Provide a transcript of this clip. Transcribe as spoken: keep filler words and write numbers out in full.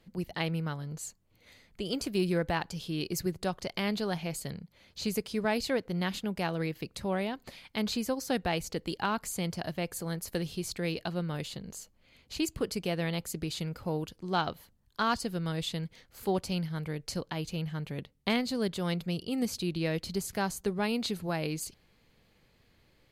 with Amy Mullins. The interview you're about to hear is with Doctor Angela Hesson. She's a curator at the National Gallery of Victoria, and she's also based at the Arc Centre of Excellence for the History of Emotions. She's put together an exhibition called Love, Art of Emotion, fourteen hundred till eighteen hundred. Angela joined me in the studio to discuss the range of ways